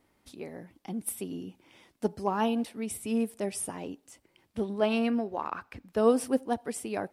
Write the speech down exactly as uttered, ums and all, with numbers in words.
hear and see. The blind receive their sight. The lame walk. Those with leprosy are